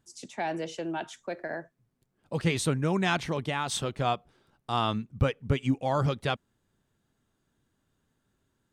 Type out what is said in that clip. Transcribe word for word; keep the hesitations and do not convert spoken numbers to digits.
to transition much quicker. Okay, so no natural gas hookup, um, but but you are hooked up